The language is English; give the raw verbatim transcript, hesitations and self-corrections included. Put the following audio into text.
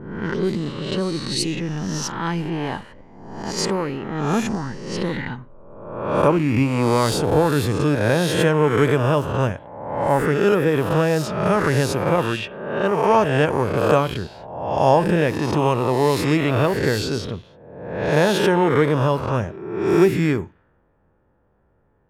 I V F. Story much more still to come. W B U R supporters include Mass General Brigham Health Plan, offering innovative plans, comprehensive coverage, and a broad network of doctors, all connected to one of the world's leading healthcare systems. Mass General Brigham Health Plan, with you.